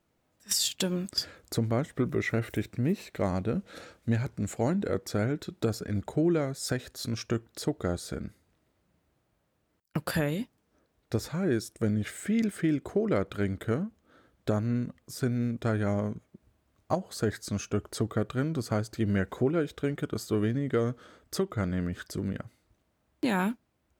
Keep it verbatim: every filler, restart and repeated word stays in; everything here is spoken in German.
Das stimmt. Zum Beispiel beschäftigt mich gerade, mir hat ein Freund erzählt, dass in Cola sechzehn Stück Zucker sind. Okay. Das heißt, wenn ich viel, viel Cola trinke, dann sind da ja auch sechzehn Stück Zucker drin. Das heißt, je mehr Cola ich trinke, desto weniger Zucker nehme ich zu mir. Ja.